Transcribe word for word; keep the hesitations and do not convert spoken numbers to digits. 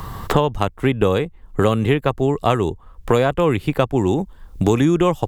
জ্যেষ্ঠ ভাতৃদ্বয় ৰণধীৰ কাপুৰ আৰু প্ৰয়াত ঋষি কাপুৰো বলীউডৰ